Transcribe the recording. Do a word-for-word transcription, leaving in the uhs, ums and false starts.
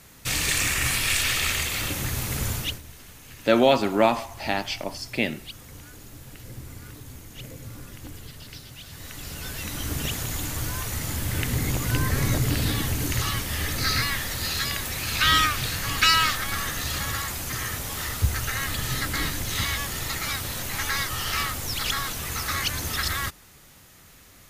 There was a rough patch of skin.